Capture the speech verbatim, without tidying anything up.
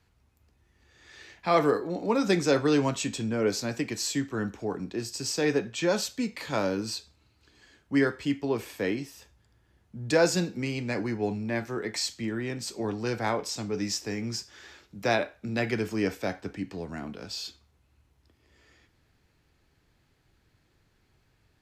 However, one of the things I really want you to notice, and I think it's super important, is to say that just because we are people of faith doesn't mean that we will never experience or live out some of these things that negatively affect the people around us.